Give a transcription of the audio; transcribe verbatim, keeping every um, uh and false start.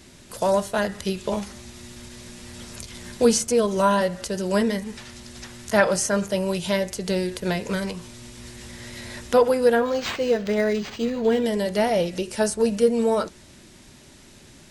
qualified people. We still lied to the women. That was something we had to do to make money. But we would only see a very few women a day because we didn't want